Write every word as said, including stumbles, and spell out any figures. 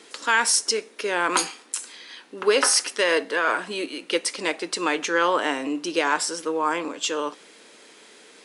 plastic um, whisk that uh, you, it gets connected to my drill and degasses the wine, which will